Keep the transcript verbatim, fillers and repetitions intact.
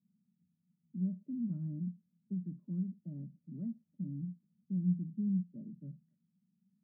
Weston Ryan is recorded as West King in the Domesday Book.